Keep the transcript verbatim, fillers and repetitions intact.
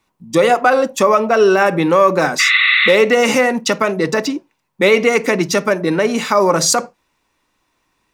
joyaɓal cowangal laabi nogas, ɓeyde hen capanɗe tati, ɓeyde kadi capanɗe nayi hawra sappo.